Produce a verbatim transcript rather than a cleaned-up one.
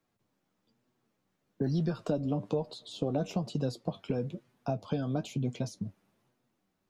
Le Libertad l'emporte sur l'Atlántida Sport Club après un match de classement.